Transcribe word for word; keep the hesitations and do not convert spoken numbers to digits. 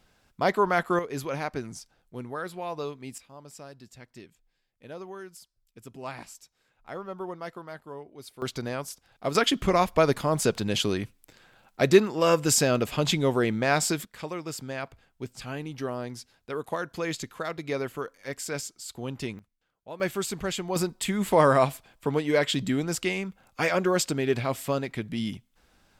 Micro Macro is what happens when Where's Waldo meets Homicide Detective. In other words, it's a blast. I remember when Micro Macro was first announced, I was actually put off by the concept initially. I didn't love the sound of hunching over a massive, colorless map with tiny drawings that required players to crowd together for excess squinting. While my first impression wasn't too far off from what you actually do in this game, I underestimated how fun it could be.